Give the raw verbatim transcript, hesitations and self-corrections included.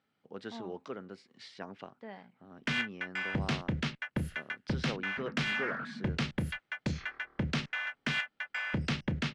我这是我个人的想法。对。啊、呃，一年的话，呃，至少一个一个老师。